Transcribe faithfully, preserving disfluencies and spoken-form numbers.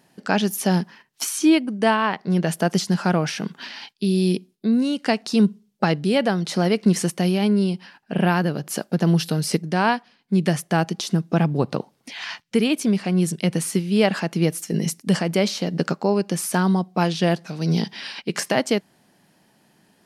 кажется всегда недостаточно хорошим. И никаким победам человек не в состоянии радоваться, потому что он всегда недостаточно поработал. Третий механизм — это сверхответственность, доходящая до какого-то самопожертвования. И, кстати,